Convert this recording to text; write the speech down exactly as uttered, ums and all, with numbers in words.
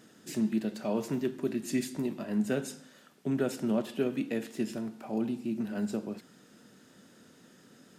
Es sind wieder tausende Polizisten im Einsatz, um das Nordderby F C Sankt Pauli gegen Hansa Rostock.